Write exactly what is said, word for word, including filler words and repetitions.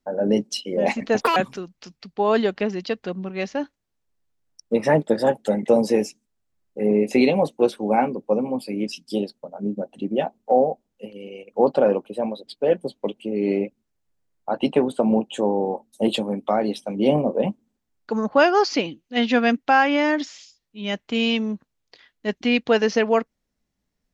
a la leche. ya. Necesitas para tu, tu, tu pollo que has hecho, tu hamburguesa. Exacto, exacto. Entonces, eh, seguiremos pues jugando. Podemos seguir si quieres con la misma trivia o eh, otra de lo que seamos expertos, porque a ti te gusta mucho Age of Empires también, ¿no ve? Como juego, sí. Age of Empires y a ti, de ti puede ser World